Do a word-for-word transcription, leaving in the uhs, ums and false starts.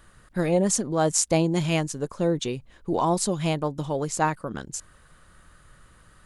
Her innocent blood stained the hands of the clergy, who also handled the holy sacraments.